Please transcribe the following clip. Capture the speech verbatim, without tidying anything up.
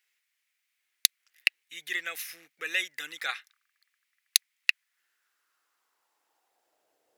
Igre na fu kpɛlɛ idani ka.